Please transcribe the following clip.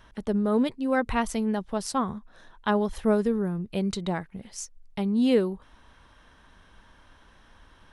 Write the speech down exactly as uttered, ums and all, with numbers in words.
At the moment you are passing the Poisson, I will throw the room into darkness, and you